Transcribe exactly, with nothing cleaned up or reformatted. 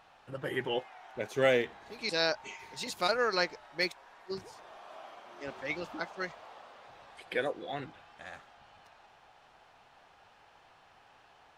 the bagel. That's right. I think he's uh, is his father like makes bagels in a bagels factory? Get it one. Yeah.